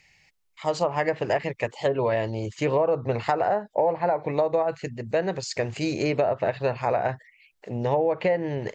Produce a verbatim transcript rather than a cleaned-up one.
حصل حاجة في الآخر كانت حلوة يعني، في غرض من الحلقة. أول الحلقة كلها ضاعت في الدبانة، بس كان في إيه بقى في آخر الحلقة؟ إن هو كان